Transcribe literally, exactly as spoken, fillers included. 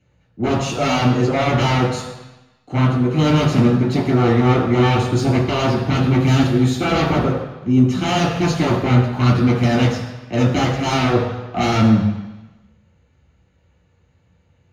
which um, is all about quantum mechanics, and in particular your, your specific knowledge of quantum mechanics, but you start off with the, the entire history of quantum mechanics, and in fact how um,